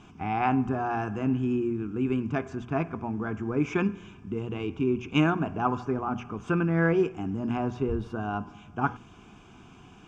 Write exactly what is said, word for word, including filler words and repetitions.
And uh, then he, leaving Texas Tech upon graduation, did a T H M at Dallas Theological Seminary, and then has his uh, doctorate.